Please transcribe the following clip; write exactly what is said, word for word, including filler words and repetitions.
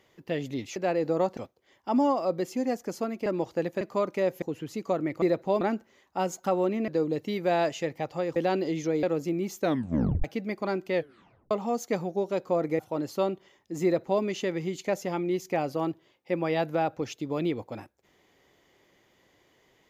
تجلیل شد در ادارات شد. اما بسیاری از کسانی که مختلف کار که خصوصی کار میکنند زیر پا می‌رند از قوانین دولتی و شرکت‌های فعلا اجرایی راضی نیستند. تاکید میکنند که سال‌هاست که حقوق کارگر افغانستان زیر پا میشه و هیچ کسی هم نیست که از آن حمایت و پشتیبانی بکند.